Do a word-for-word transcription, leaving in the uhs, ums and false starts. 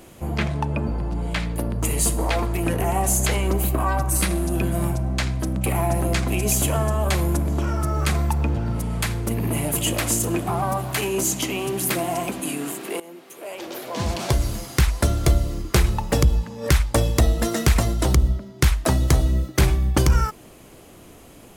But this won't be lasting for too long. Gotta be strong and have trust in all these dreams that you've been praying for.